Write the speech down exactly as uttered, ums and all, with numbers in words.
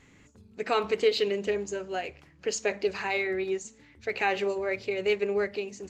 the competition in terms of like prospective hirees for casual work here. They've been working since